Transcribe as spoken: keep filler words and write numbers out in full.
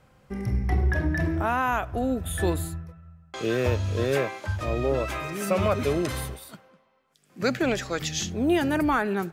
А, уксус. Э, э, алло, сама ты уксус. Выплюнуть хочешь? Не, нормально.